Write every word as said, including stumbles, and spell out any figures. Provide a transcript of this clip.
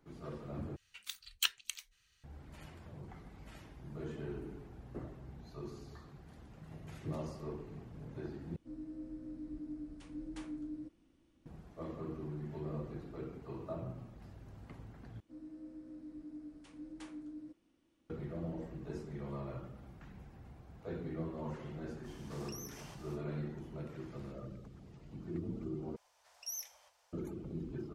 Беше с нас в тези дни. Това, което ни подават експертите от там. пет милиона, още десет милиона лева. пет милиона още днес ще бъдат заделени по сметката на